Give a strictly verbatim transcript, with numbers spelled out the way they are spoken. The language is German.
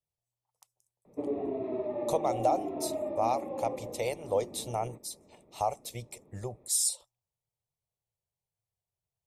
Kommandant war Kapitänleutnant Hartwig Lux.